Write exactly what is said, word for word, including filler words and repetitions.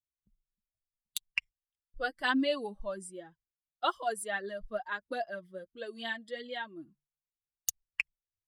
Ƒe ka mee wòxɔ zia? Exɔ zia le ƒe akpe eve kple wuiadrelia me.